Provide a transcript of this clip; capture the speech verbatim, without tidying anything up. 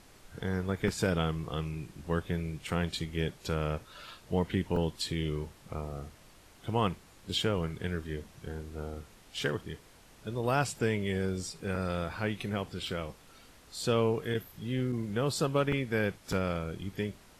And like I said, I'm I'm working, trying to get uh, more people to uh, come on the show and interview and uh, share with you. And the last thing is uh, how you can help the show. So if you know somebody that uh, you think